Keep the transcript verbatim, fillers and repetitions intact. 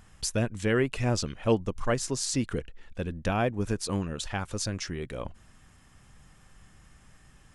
That very chasm held the priceless secret that had died with its owners half a century ago.